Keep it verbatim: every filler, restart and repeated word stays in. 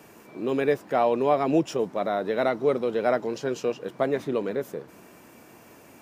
no merezca o no haga mucho para llegar a acuerdos, llegar a consensos, España sí lo merece.